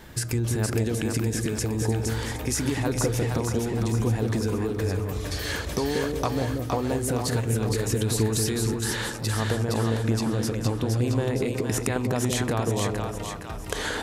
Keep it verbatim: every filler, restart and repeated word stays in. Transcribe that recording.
Skills हैं, अपने जो टीचिंग स्किल्स हैं उनको किसी की हेल्प कर सकता हूँ जो जिनको हेल्प की ज़रूरत है। तो अब मैं ऑनलाइन सर्च करने लगा ऐसे रिसोर्सेज जहाँ पर मैं ऑनलाइन टीचिंग कर सकता हूँ। तो वहीं मैं एक स्कैम का भी शिकार हुआ।